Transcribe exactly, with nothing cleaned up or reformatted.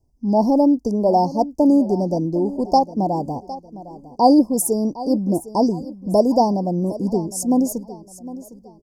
ಮೊಹರಂ ತಿಂಗಳ ಹತ್ತನೇ ದಿನದಂದು ಹುತಾತ್ಮರಾದ ಅಲ್ ಹುಸೇನ್ ಇಬ್ನ್ ಅಲಿ ಬಲಿದಾನವನ್ನು ಇದು ಸ್ಮರಿಸುತ್ತದೆ.